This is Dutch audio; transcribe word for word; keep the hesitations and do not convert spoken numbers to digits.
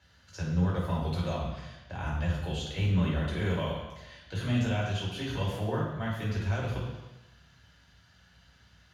ten noorden van Rotterdam. De aanleg kost één miljard euro. De gemeenteraad is op zich wel voor, maar vindt het huidige